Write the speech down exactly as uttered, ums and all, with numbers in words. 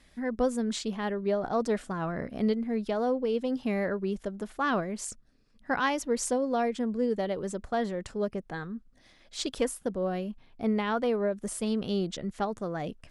In her bosom she had a real elderflower, and in her yellow waving hair a wreath of the flowers. Her eyes were so large and blue that it was a pleasure to look at them. She kissed the boy, and now they were of the same age and felt alike.